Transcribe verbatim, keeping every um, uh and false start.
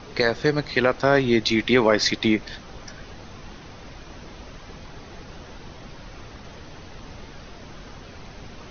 Cafe में खेला था ये G T A Y city.